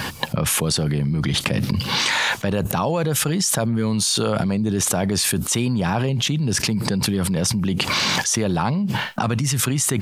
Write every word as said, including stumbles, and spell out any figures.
äh, Vorsorgemöglichkeiten. Bei der Dauer der Frist haben wir uns äh, am Ende des Tages für zehn Jahre entschieden. Das klingt natürlich auf den ersten Blick sehr lang, aber diese Frist